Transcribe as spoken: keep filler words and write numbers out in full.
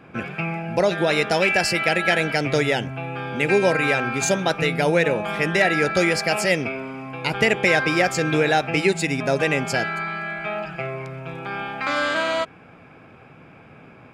Broadway eta hogeita sei karrikaren kantoian, negu gorrian gizon batek gauero jendeari otoi eskatzen, aterpea bilatzen duela bilutzirik daudenentzat.